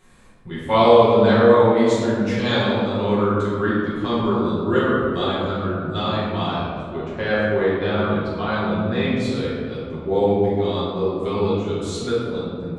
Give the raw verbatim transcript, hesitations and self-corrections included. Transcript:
We follow the narrow eastern channel in order to greet the Cumberland River, nine hundred nine miles, which halfway down its island namesake at the woe-begone little village of Smithland,